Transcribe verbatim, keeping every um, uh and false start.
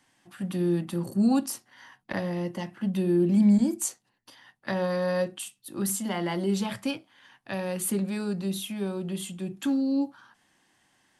Plus de de route, heu, tu as plus de limites, heu, tu t aussi la la légèreté, heu, s'élever au-dessus, heu, au-dessus de tout.